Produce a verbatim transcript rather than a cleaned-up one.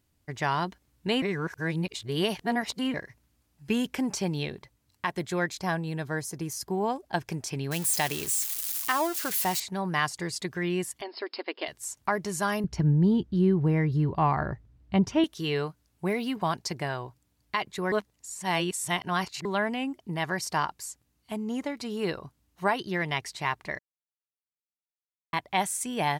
Your job? Maybe Be continued at the Georgetown University School of Continuing Studies. Our professional master's degrees and certificates are designed to meet you where you are and take you where you want to go. At Georgetown, learning never stops, and neither do you. Write your next chapter at S C S